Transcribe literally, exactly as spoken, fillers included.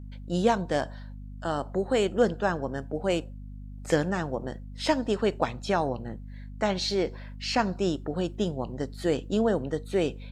一样的呃，不会论断我们，不会责难我们，上帝会管教我们，但是上帝不会定我们的罪，因为我们的罪